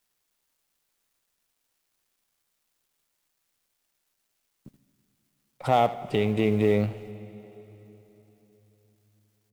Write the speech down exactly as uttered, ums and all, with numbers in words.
ครับจริงจริงจริง